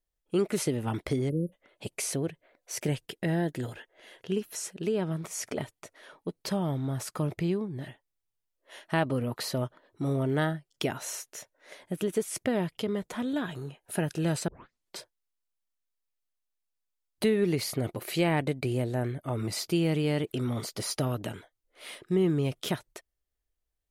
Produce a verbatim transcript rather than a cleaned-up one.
inklusive vampyrer, häxor, skräcködlor, livslevande skelett och tama skorpioner. Här bor också Mona Gast, ett litet spöke med talang för att lösa brott. Du lyssnar på fjärde delen av Mysterier i Monsterstaden, Mumiekatt.